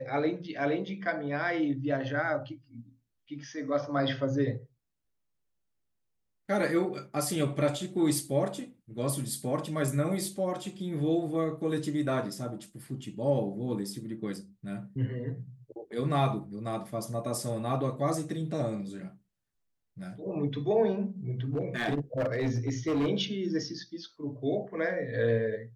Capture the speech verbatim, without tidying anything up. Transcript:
além de, além de caminhar e viajar, o que, que, que você gosta mais de fazer? Cara, eu, assim, eu pratico esporte, gosto de esporte, mas não esporte que envolva coletividade, sabe? Tipo futebol, vôlei, esse tipo de coisa, né? Uhum. Eu nado, eu nado, faço natação, eu nado há quase trinta anos já, né? Pô, muito bom, hein? Muito bom. Tem, É, ó, ex- excelente exercício físico para o corpo, né? É,